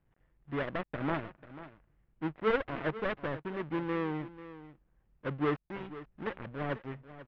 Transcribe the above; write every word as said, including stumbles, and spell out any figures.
the Abasama. It's a person in the Abuasi, not Abuasi.